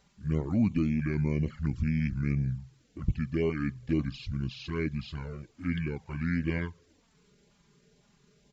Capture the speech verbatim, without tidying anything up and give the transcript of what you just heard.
نعود إلى ما نحن فيه من ابتداء الدرس من السادسة إلا قليلا.